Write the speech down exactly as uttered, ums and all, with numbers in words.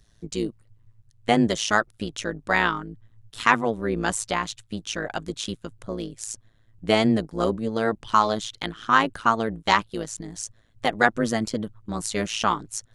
Duke, then the sharp-featured brown, cavalry-mustached feature of the chief of police, then the globular, polished, and high-collared vacuousness that represented Monsieur Chance,